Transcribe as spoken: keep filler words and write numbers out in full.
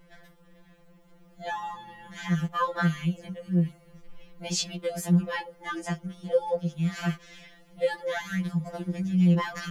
ลองหาเป้าหมายอื่นในชีวิตโดยสมมติว่านอกจากมีลูกอย่างเงี้ยค่ะเรื่องงานของคุณเป็นยังไงบ้างคะ